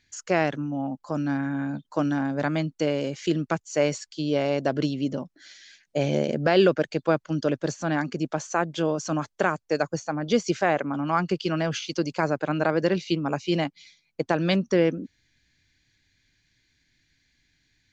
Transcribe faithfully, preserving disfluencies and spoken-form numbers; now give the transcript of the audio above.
schermo con con veramente film pazzeschi è da brivido. È bello perché poi appunto le persone anche di passaggio sono attratte da questa magia e si fermano, no, anche chi non è uscito di casa per andare a vedere il film alla fine è talmente